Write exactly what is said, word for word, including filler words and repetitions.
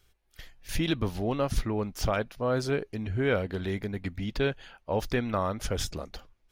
Viele Bewohner flohen zeitweise in höher gelegene Gebiete auf dem nahen Festland.